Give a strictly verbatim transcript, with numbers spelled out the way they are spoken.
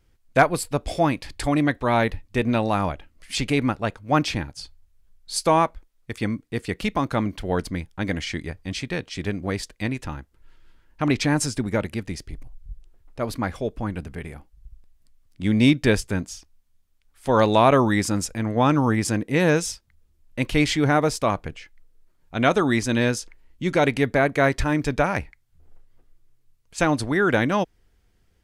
That was the point. Tony McBride didn't allow it. She gave him like one chance. Stop. If you if you keep on coming towards me, I'm going to shoot you. And she did. She didn't waste any time. How many chances do we got to give these people? That was my whole point of the video. You need distance for a lot of reasons. And one reason is in case you have a stoppage. Another reason is you got to give bad guy time to die. Sounds weird, I know.